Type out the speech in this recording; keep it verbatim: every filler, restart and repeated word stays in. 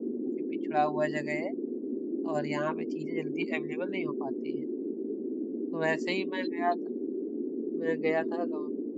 कि पिछड़ा हुआ जगह है और यहाँ पे चीज़ें जल्दी अवेलेबल नहीं हो पाती हैं। तो वैसे ही मैं गया था मैं गया था गाँव